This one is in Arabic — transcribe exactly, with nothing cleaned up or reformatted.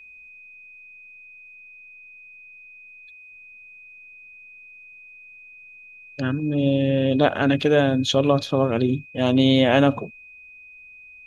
يا عم لا، انا كده ان شاء الله هتفرج عليه يعني. انا